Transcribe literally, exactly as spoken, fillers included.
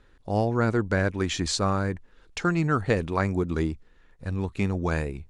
All rather badly, she sighed, turning her head languidly and looking away.